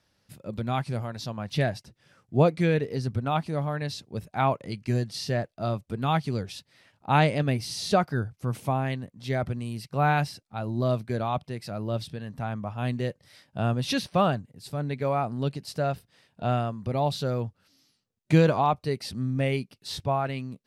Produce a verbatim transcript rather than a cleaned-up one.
a binocular harness on my chest. What good is a binocular harness without a good set of binoculars? I am a sucker for fine Japanese glass. I love good optics. I love spending time behind it. Um, it's just fun. It's fun to go out and look at stuff, um, but also good optics make spotting